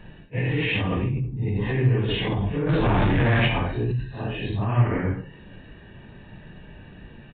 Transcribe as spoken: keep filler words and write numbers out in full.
Additionally, Nintendo has strong first-party franchises such as Mario.